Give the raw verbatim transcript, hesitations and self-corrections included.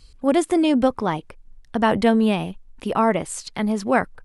What is the new book like? About Daumier, the artist, and his work.